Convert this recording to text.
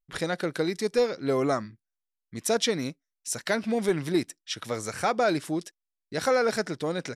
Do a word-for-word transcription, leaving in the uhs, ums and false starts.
מבחינה כלכלית יותר לעולם. מצד שני, שחקן כמו ון וליט, שכבר זכה באליפות, יכל ללכת לטוענת